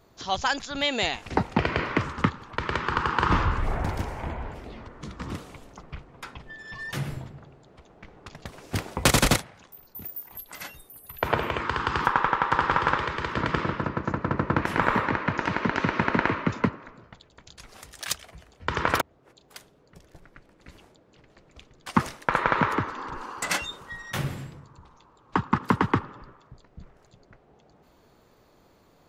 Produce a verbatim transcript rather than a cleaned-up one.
草三只妹妹。